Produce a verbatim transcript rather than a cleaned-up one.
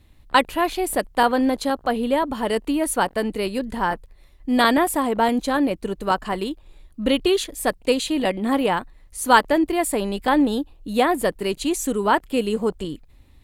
अठराशे सत्तावन्नच्या पहिल्या भारतीय स्वातंत्र्ययुद्धात नानासाहेबांच्या नेतृत्वाखाली ब्रिटीश सत्तेशी लढणाऱ्या स्वातंत्र्यसैनिकांनी या जत्रेची सुरुवात केली होती.